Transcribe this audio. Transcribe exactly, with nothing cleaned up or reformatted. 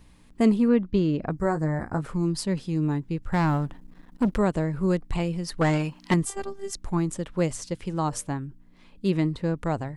Then he would be a brother of whom Sir Hugh might be proud, a brother who would pay his way and settle his points at whist if he lost them, even to a brother